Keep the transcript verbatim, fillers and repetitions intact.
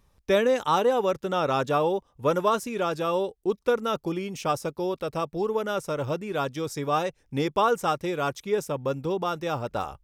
તેણે આર્યાવર્તના રાજાઓ, વનવાસી રાજાઓ, ઉત્તરના કુલીન શાસકો તથા પૂર્વના સરહદી રાજ્યો સિવાય નેપાળ સાથે રાજકીય સંબંધો બાંધ્યા હતા.